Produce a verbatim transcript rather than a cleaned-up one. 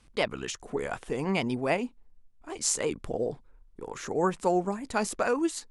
Devilish queer thing, anyway. I say, Paul, you're sure it's all right, I suppose?